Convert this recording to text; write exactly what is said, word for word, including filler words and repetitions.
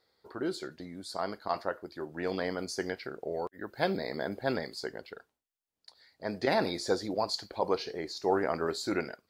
Producer, do you sign the contract with your real name and signature or your pen name and pen name signature? And Danny says he wants to publish a story under a pseudonym.